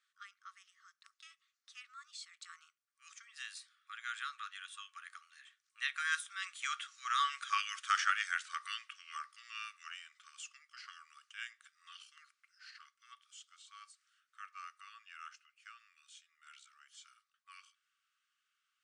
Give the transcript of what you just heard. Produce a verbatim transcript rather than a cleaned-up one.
Այն ավելի հատուկ է Քերմանի շրջանին։ Ողջույն ձեզ, հարգարժան ռադիոլսող բարեկամներ։ Ներկայացնում ենք յոթ օրանգ հաղորդաշարի հերթական թողարկումը, որի ընթացքում կշարունակենք նախորդ շաբաթ սկսած քրդական երաժշտության մասին մեր զրույցը։ Նախ